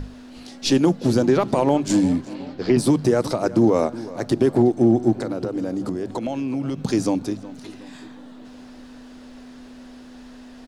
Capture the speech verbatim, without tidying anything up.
Chez nos cousins, déjà parlons du réseau Théâtre Ado à, à Québec ou au, au Canada, Mélanie Goyette. Comment nous le présenter?